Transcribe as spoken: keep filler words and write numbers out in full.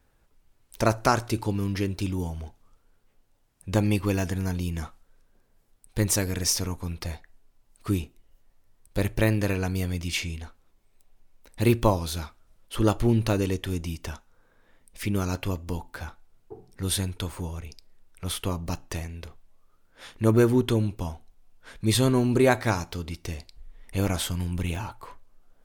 trattarti come un gentiluomo. Dammi quell'adrenalina. Pensa che resterò con te, qui, per prendere la mia medicina. Riposa sulla punta delle tue dita, fino alla tua bocca. Lo sento fuori, lo sto abbattendo. Ne ho bevuto un po', mi sono ubriacato di te e ora sono ubriaco.